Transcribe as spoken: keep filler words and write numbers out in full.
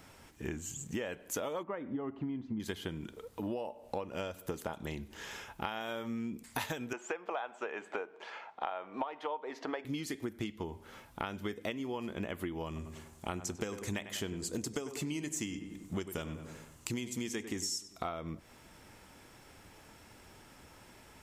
is yeah. So, oh, great! You're a community musician. What on earth does that mean? Um, and the simple answer is that um, my job is to make music with people and with anyone and everyone, and to build connections and to build community with them. Community music is. Um,